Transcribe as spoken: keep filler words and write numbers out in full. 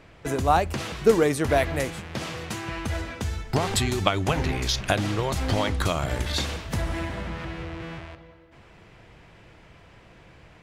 Is it like the Razorback Nation? Brought to you by Wendy's and North Point Cars.